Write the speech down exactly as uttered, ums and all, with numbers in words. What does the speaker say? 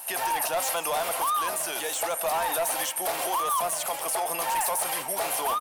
Gib dir den Klatsch, wenn du einmal kurz blinzelst. Ja, ich rappe ein, lasse die Spuren roh. Du hast zwanzig Kompressoren und kriegst außerdem wie ein Hurensohn.